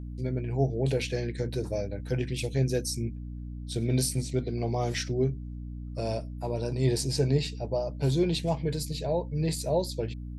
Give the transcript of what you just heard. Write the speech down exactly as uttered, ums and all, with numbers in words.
wenn man den hoch runterstellen könnte, weil dann könnte ich mich auch hinsetzen, zumindest mit einem normalen Stuhl. Äh, aber dann, nee, das ist er nicht. Aber persönlich macht mir das nicht au nichts aus, weil ich